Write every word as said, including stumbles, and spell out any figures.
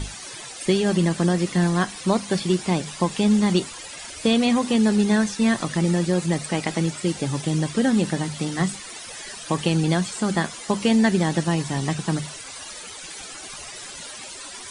水曜日のこの時間はもっと知りたい保険ナビ。生命保険の見直しやお金の上手な使い方について保険のプロに伺っています。保険見直し相談、保険ナビのアドバイザー中亀